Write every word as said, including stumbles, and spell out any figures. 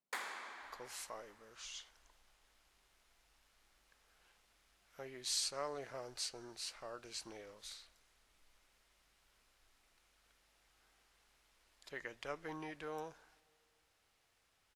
Fibers. I use Sally Hansen's Hard as Nails. Take a dubbing needle